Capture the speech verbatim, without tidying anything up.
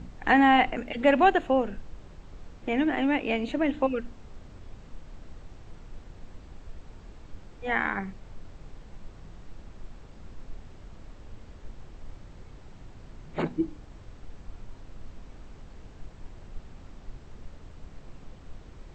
انا الجربوع ده فار، يعني لون ألوان- يعني شبه الفار. يا